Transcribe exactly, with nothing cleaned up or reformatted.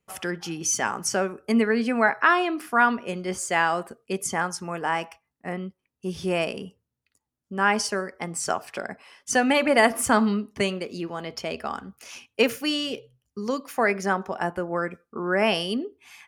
softer G sound. So in the region where I am from in the south, it sounds more like an G, nicer and softer. So maybe that's something that you want to take on. If we look, for example, at the word rain,